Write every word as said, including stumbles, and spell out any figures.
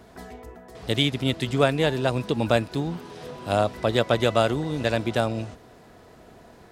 Jadi dia punya tujuan dia adalah untuk membantu uh, pelajar-pelajar baru dalam bidang